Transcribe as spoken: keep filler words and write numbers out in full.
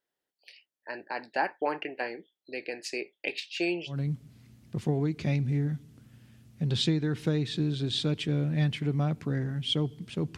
And at that point in time, they can say, exchange. Morning, before we came here, and to see their faces is such an answer to my prayer. So, so